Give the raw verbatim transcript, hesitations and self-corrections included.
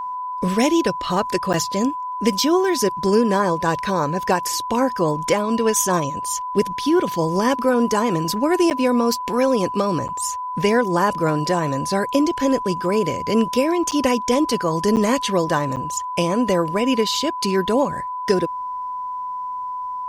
Ready to pop the question? The jewelers at Blue Nile dot com have got sparkle down to a science with beautiful lab-grown diamonds worthy of your most brilliant moments. Their lab-grown diamonds are independently graded and guaranteed identical to natural diamonds, and they're ready to ship to your door. Go to